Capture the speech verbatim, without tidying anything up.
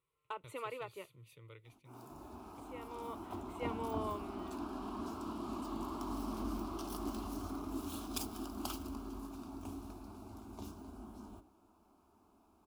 Ah, siamo arrivati a... Mi sembra che stiamo... Siamo... Siamo...